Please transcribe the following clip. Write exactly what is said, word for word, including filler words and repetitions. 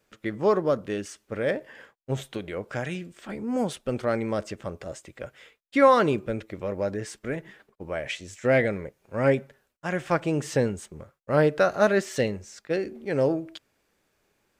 că e vorba despre un studio care e faimos pentru animație fantastică. KyoAni, pentru că e vorba despre Kobayashi's Dragon Maid, right? Are fucking sens, mă, right? Are sens, că, you know,